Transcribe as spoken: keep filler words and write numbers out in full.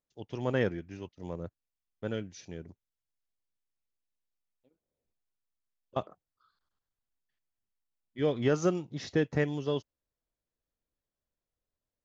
Oturmana yarıyor, düz oturmana. Ben öyle düşünüyorum. A- Yok, yazın işte Temmuz Ağustos